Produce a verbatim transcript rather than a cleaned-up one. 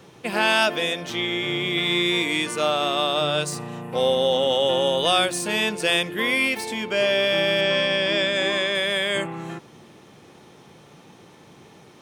have in Jesus all our sins and griefs to bear.